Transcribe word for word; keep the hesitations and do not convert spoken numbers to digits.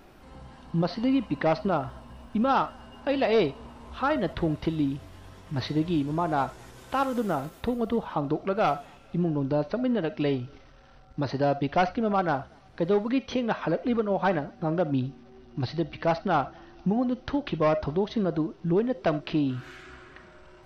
Masidagi Pikasna Ima Aila E Haina Thong Thili Masidagi Mamana Taraduna Thongadu Hangdok Laga Imungda Saminaklay Masida Pikaski Mamana Kadobagi Ting Halak Libano Haina Nangami Masida Pikasna Mundu Tukiba Todosing Adu Loina Tamki